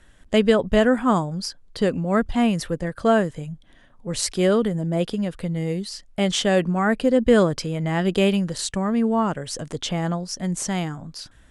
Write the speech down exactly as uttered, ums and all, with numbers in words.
They built better homes, took more pains with their clothing, were skilled in the making of canoes, and showed marked ability in navigating the stormy waters of the channels and sounds.